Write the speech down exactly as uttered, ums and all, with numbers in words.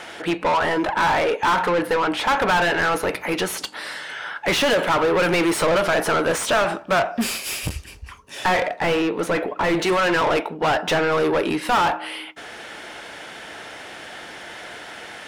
people, and I, afterwards they wanted to talk about it, and I was like, I just, I should have probably would have maybe solidified some of this stuff, but I, I was like, I do want to know, like, what, generally what you thought.